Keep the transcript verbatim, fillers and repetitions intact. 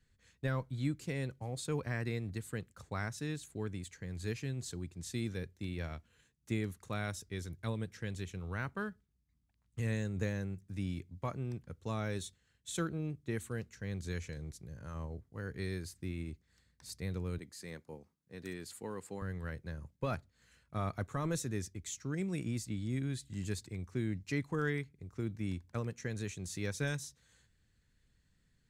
Now, you can also add in different classes for these transitions. So we can see that the uh, div class is an element transition wrapper, and then the button applies certain different transitions. Now, where is the standalone example? It is four oh four-ing right now, but uh, I promise it is extremely easy to use. You just include jQuery, include the element transition C S S,